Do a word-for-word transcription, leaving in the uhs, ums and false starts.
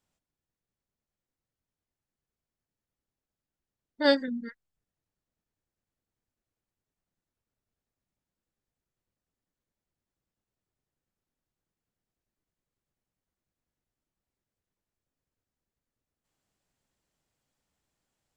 হুম হুম হুম।